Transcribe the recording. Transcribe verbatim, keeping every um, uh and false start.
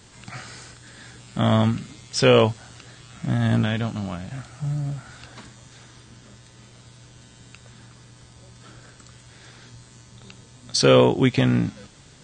Um, so, and I don't know why. Uh, so we can